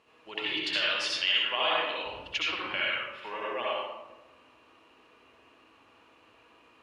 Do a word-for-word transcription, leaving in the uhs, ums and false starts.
Woody tells me arrival to prepare for a run.